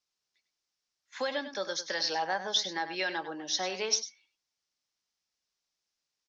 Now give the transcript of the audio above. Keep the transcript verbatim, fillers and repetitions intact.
Fueron todos trasladados en avión a Buenos Aires